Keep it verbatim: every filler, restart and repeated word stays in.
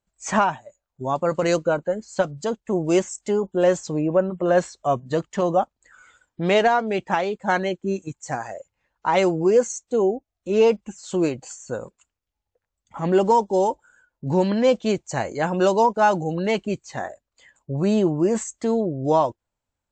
छा है वहां पर प्रयोग करते हैं। Subject wished plus we one plus object होगा। मेरा मिठाई खाने की इच्छा है, I wish to eat sweets. हम लोगों को घूमने की इच्छा है या हम लोगों का घूमने की इच्छा है, वी विश टू वॉक